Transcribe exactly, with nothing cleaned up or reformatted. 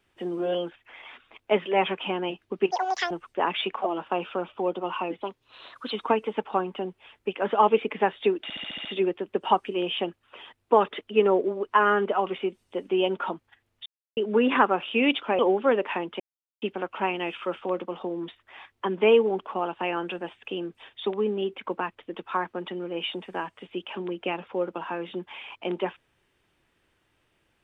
and rules is Letterkenny would be to actually qualify for affordable housing, which is quite disappointing because obviously because that's to, to do with the, the population, but you know, and obviously the, the income. We have a huge crowd over the county. People are crying out for affordable homes and they won't qualify under this scheme. So we need to go back to the department in relation to that to see can we get affordable housing in different